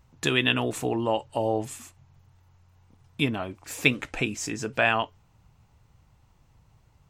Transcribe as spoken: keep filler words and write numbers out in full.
doing an awful lot of, you know, think pieces about